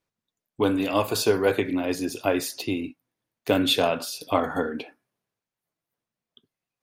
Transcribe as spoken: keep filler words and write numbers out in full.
When the officer recognizes Ice-T, gunshots are heard.